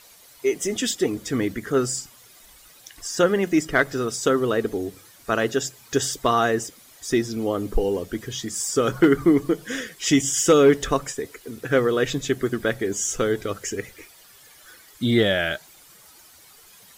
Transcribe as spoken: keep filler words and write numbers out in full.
it's interesting to me because so many of these characters are so relatable, but I just despise season one Paula because she's so she's so toxic. Her relationship with Rebecca is so toxic. Yeah.